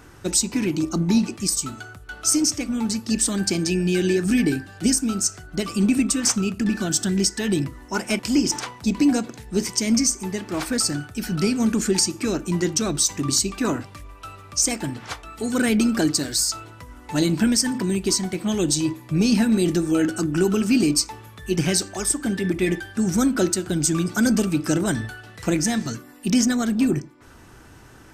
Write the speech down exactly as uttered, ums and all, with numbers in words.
Cybersecurity a big issue. Since technology keeps on changing nearly every day, this means that individuals need to be constantly studying or at least keeping up with changes in their profession if they want to feel secure in their jobs to be secure. Second, overriding cultures. While information communication technology may have made the world a global village, it has also contributed to one culture consuming another weaker one. For example, it is now argued